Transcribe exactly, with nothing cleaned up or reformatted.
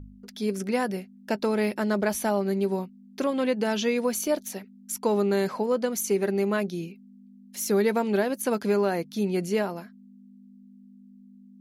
Такие взгляды, которые она бросала на него, тронули даже его сердце, скованное холодом северной магии. «Все ли вам нравится в Аквилае, Кинья Диала?»